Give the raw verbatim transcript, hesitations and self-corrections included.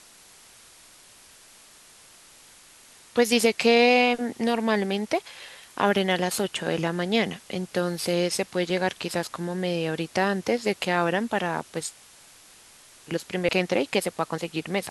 Pues dice que mm, normalmente abren a las ocho de la mañana, entonces se puede llegar quizás como media horita antes de que abran para pues los primeros que entre y que se pueda conseguir mesa.